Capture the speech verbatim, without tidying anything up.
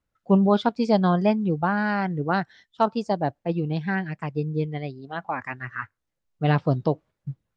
คุณโบ๊ทชอบที่จะนอนเล่นอยู่บ้านหรือว่าชอบที่จะแบบไปอยู่ในห้างอากาศเย็นๆอะไรอย่างนี้มากกว่ากันนะคะเวลาฝนตก